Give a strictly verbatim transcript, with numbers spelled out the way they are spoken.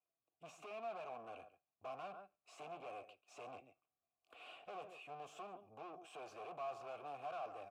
İsteyene ver onları. Bana seni gerek, seni. Evet, Yunus'un bu sözleri bazılarını herhalde